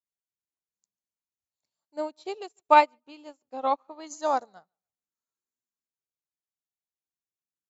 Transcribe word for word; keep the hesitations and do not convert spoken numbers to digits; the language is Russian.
научили спать биллис гороховые зерна